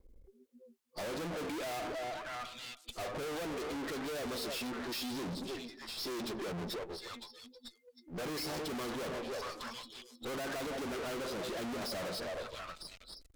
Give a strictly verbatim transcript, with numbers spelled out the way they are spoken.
a wajen ɗabi'a akwai wanda in ka gaya masa shi fushi zai sai ya tafi abinci bare sake ma zuwa don da kaga kenan an rasa shi an yi asara